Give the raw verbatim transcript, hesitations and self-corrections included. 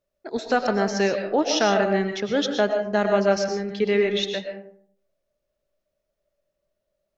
Устаканасы Ош шаарынын чыгыш дарбазасынан кире бериште.